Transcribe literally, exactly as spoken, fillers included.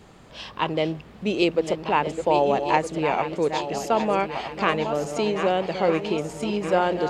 and then be able to plan forward as we are approaching the summer, carnival season, the hurricane season, the